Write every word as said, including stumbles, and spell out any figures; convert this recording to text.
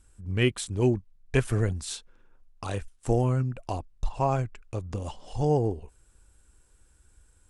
makes no difference. I formed a part of the whole.